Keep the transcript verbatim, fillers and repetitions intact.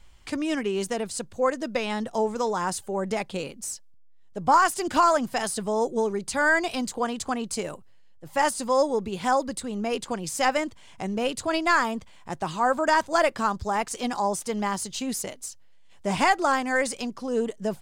communities that have supported the band over the last four decades. The Boston Calling Festival will return in twenty twenty-two. The festival will be held between May twenty-seventh and May twenty-ninth at the Harvard Athletic Complex in Allston, Massachusetts. The headliners include the